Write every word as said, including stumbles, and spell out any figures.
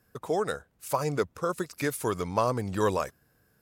A corner. Find the perfect gift for the mom in your life.